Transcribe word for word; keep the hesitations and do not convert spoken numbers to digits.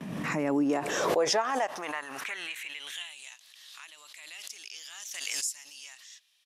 حيوية. وجعلت من المكلف للغاية على وكالات الإغاثة الإنسانية